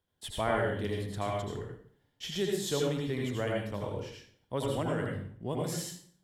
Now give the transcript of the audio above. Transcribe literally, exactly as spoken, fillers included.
inspired getting to talk to her. She did so many things right in college. I was wondering, what must